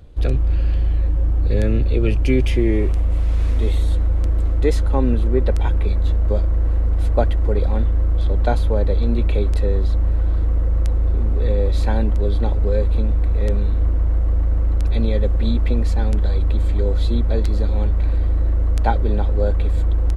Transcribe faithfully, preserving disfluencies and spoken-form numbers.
Um, it was due to this. This comes with the package, but I forgot to put it on, so that's why the indicators uh, sound was not working. Um, any other beeping sound, like if your seatbelt isn't on, that will not work if